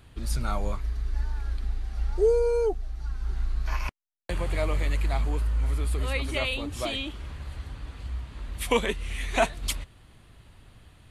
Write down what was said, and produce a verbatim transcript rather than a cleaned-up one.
Isso na hora. Uh! Eu encontrei a Lorraine aqui na rua. Vou fazer o sorriso pra fazer a foto, vai. Foi.